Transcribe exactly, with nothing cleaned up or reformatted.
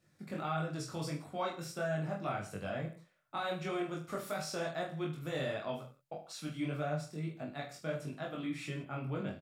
The Cook Island is causing quite the stir in headlines today. I am joined with Professor Edward Veer of Oxford University, an expert in evolution and women.